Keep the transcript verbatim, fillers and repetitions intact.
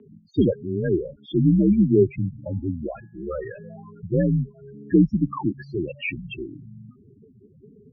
Select the area so you know you're working on the right layer. Then go to the Quick Selection tool.